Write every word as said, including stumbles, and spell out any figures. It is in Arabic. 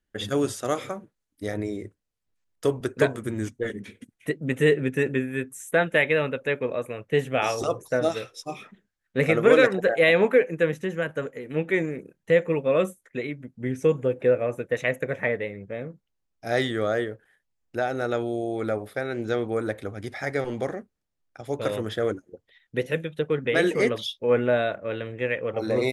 مشاوي الصراحة يعني توب التوب لا، بالنسبة لي. بت... بت... بت... بتستمتع كده وانت بتاكل اصلا، تشبع بالظبط، ومستمتع. صح صح. لكن انا بقول البرجر لك بت... يعني ممكن انت مش تشبع، انت ممكن تاكل وخلاص تلاقيه بي- بيصدك كده، خلاص انت مش عايز تاكل حاجه تاني، فاهم؟ ايوه ايوه. لا انا لو لو فعلا زي ما بقول لك، لو هجيب حاجة من بره هفكر في اه. المشاوي الاول. بتحب بتاكل ما بعيش ولا لقيتش. ولا ولا من غير ولا ولا برز؟